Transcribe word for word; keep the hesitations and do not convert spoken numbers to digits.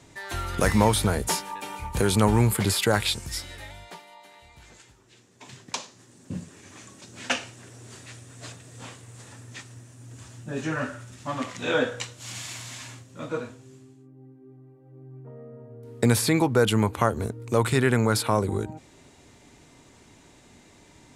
Like most nights, there's no room for distractions. Hey, Junior, come on. In a single-bedroom apartment located in West Hollywood,